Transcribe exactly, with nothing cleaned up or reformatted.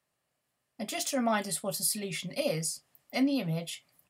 And just to remind us what a solution is, in the image